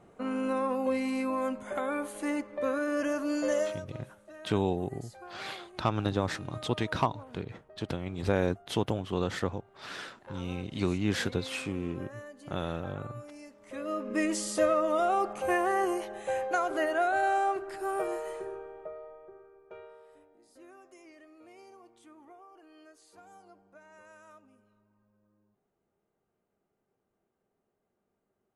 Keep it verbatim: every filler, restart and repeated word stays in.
训练就他们那叫什么做对抗，对，就等于你在做动作的时候，你有意识的去呃